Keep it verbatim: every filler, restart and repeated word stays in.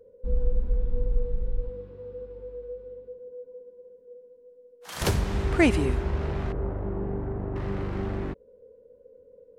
Preview.